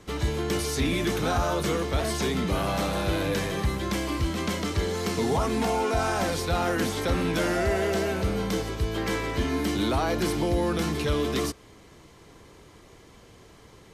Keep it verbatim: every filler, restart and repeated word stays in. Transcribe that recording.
See the clouds are passing by. One more last Irish thunder, light is born in Celtic.